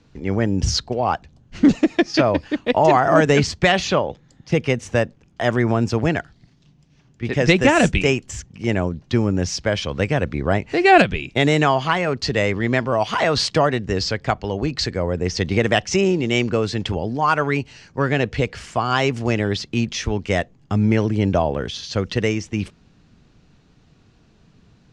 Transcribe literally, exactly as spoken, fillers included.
you win squat. So, or are they special tickets that everyone's a winner? Because they the gotta state's, be. you know, doing this special. They got to be, right? They got to be. And in Ohio today, remember, Ohio started this a couple of weeks ago where they said, you get a vaccine, your name goes into a lottery. We're going to pick five winners. Each will get a million dollars. So today's the